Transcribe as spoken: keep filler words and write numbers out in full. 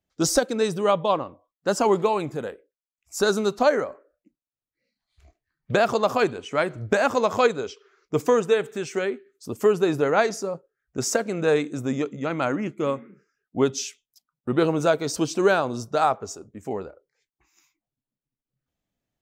The second day is the Rabbanan. That's how we're going today. It says in the Torah, Be'echad l'chodesh, right? Be'echad l'chodesh. The first day of Tishrei, so the first day is the Raisa. The second day is the Yom HaArika, which Rabbi Yechanan ben Zakkai switched around. It was the opposite before that.